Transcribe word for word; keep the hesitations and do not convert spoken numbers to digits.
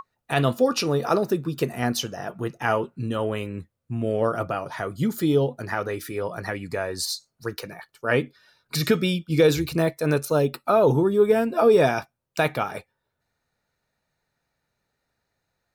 And unfortunately, I don't think we can answer that without knowing more about how you feel and how they feel and how you guys reconnect, right? Because it could be you guys reconnect and it's like, oh, who are you again? Oh, yeah, that guy.